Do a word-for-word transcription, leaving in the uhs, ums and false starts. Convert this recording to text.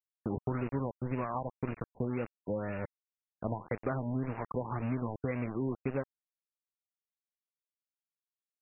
وكل دول لازم اعرف كل شخصيه انا هحبها منين وهكرهها منين وهتعمل ايه وكده.